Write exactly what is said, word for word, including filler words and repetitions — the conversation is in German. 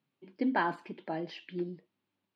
dem Basketballspiel.